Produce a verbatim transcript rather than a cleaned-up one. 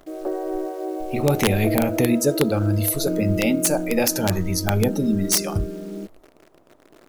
Il quartiere è caratterizzato da una diffusa pendenza e da strade di svariate dimensioni.